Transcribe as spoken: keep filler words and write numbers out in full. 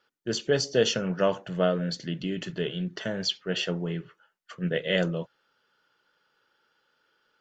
The space station rocked violently due to the intense pressure wave from the airlock.